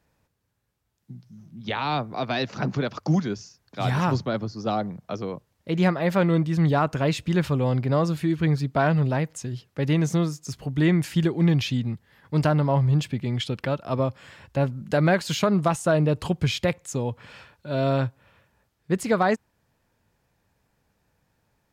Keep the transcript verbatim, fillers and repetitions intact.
Ja, weil Frankfurt einfach gut ist. Gerade, ja. Das muss man einfach so sagen. Also Ey, die haben einfach nur in diesem Jahr drei Spiele verloren. Genauso viel übrigens wie Bayern und Leipzig. Bei denen ist nur das, das Problem, viele Unentschieden. Unter anderem auch im Hinspiel gegen Stuttgart. Aber da, da merkst du schon, was da in der Truppe steckt. So. Äh, witzigerweise